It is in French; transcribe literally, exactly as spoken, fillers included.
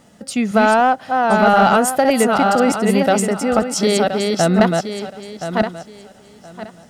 Tu vas euh, installer le clitoris de l'université Poitiers. Euh,